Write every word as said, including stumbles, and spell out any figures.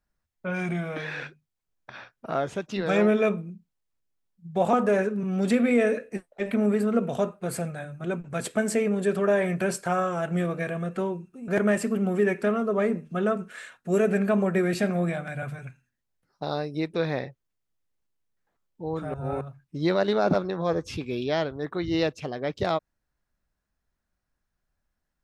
अरे भाई। और सच्ची में भाई वो। मतलब बहुत है, मुझे भी ये- इस टाइप की मूवीज मतलब बहुत पसंद है। मतलब बचपन से ही मुझे थोड़ा इंटरेस्ट था आर्मी वगैरह में, तो अगर मैं ऐसी कुछ मूवी देखता हूँ ना तो भाई मतलब पूरे दिन का मोटिवेशन हो गया मेरा फिर। हाँ ये तो है। Oh no. हाँ। ये वाली बात आपने बहुत अच्छी कही यार, मेरे को ये अच्छा लगा कि आप